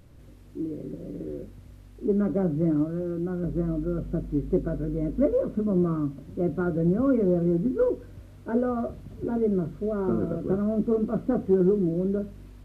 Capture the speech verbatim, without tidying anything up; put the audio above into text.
les, les, les magasins, le magasin de la statue, c'était pas très bien éclairé en ce moment. Il n'y avait pas de néon, il n'y avait rien du tout. Alors, la même fois, quand on ne tourne pas statue au monde,